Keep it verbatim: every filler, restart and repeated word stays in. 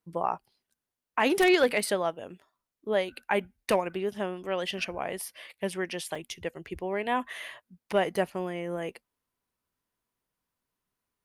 blah. I can tell you, like, I still love him. Like, I don't want to be with him relationship-wise, because we're just, like, two different people right now. But definitely, like,